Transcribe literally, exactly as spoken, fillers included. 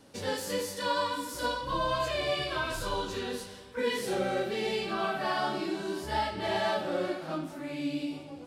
The system supporting our soldiers, preserving our values that never come free.